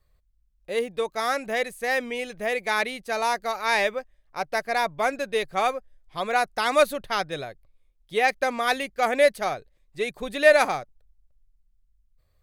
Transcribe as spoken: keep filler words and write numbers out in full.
एहि दोकान धरि सए मील धरि गाड़ी चला कऽ आयब आ तकरा बन्द देखब हमरा तामस उठा देलक किएक तँ मालिक कहने छल जे ई खुजले रहत।